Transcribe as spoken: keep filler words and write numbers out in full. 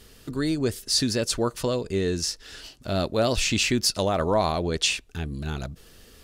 Agree with Suzette's workflow is, uh, well, she shoots a lot of RAW, which I'm not a